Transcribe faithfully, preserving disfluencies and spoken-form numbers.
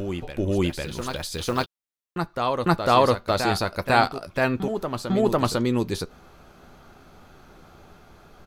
huipennusta. Se on kannattaa odottaa, kannattaa odottaa siihen saakka. Tämä, tämän muutamassa, muutamassa minuutissa